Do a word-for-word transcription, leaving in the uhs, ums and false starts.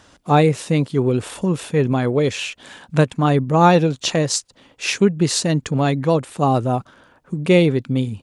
I think you will fulfill my wish that my bridal chest should be sent to my godfather, who gave it me